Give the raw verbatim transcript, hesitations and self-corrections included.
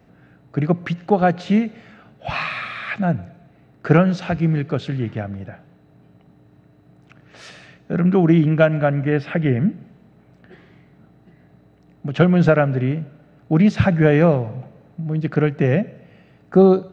그리고 빛과 같이 환한 그런 사귐일 것을 얘기합니다. 여러분도 우리 인간관계의 사귐, 뭐 젊은 사람들이 우리 사귀어요. 뭐 이제 그럴 때 그